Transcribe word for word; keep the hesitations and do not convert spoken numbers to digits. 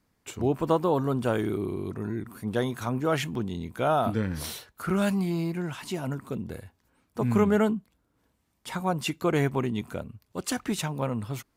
그렇죠. 무엇보다도 언론 자유를 굉장히 강조하신 분이니까 네. 그러한 일을 하지 않을 건데 또 음. 그러면은 차관 직거래 해버리니까 어차피 장관은 허수